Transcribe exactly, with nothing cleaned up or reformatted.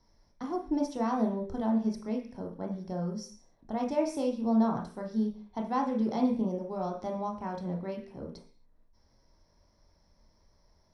I hope Mister Allen will put on his greatcoat when he goes, but I dare say he will not, for he had rather do anything in the world than walk out in a greatcoat.